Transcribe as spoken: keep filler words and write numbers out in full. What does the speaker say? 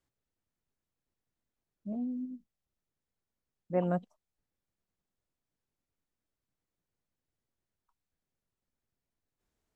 Mm, de noche.